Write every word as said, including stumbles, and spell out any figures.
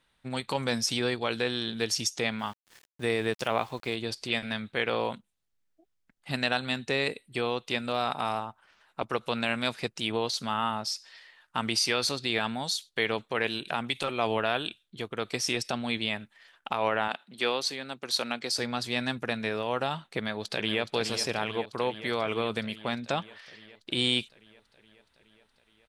muy convencido igual del, del sistema de, de trabajo que ellos tienen, pero generalmente yo tiendo a, a- a proponerme objetivos más ambiciosos, digamos, pero por el ámbito laboral yo creo que sí está muy bien. Ahora, yo soy una persona que soy más bien emprendedora, que me gustaría pues hacer algo propio, algo de mi cuenta. Y